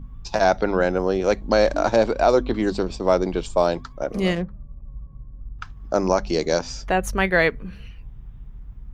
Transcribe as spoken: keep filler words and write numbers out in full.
happen randomly. Like my, I have other computers are surviving just fine. I don't yeah. know. Unlucky, I guess. That's my gripe.